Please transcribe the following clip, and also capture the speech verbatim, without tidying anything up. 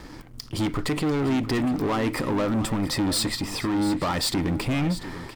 He particularly didn't like eleven twenty-two sixty-three by Stephen King,